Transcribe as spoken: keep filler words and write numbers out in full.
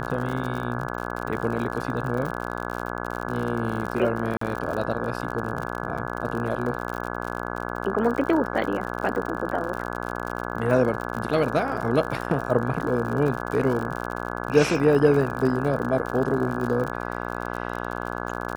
también eh, ponerle cositas nuevas y tirarme toda la tarde así como a, a tunearlo. ¿Y cómo que te gustaría para tu computador? Mira, de ver, la verdad, hablar, armarlo de nuevo entero, ya sería ya de, de lleno armar otro computador.